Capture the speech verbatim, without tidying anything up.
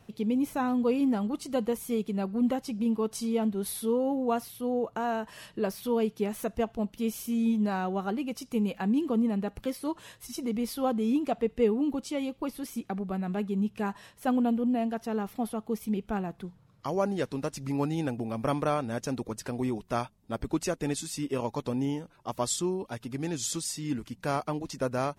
Ikimenisango ina nguchi dadase ikinagunda chigbingoti andoso waso a la so iki a sapeur pompier si na waralige chitene amingo ni nanda preso si de besoa de inga pepe ungoti aye kweso si abubanamba genika sangu nandona yanga chala François Kosime Palatu. Awani ya tondati bingoni nang bunga mbrambra na yati ndoko tikango yota na pekoti atene susi erokotoni afaso akigemene susi lukika anguti dada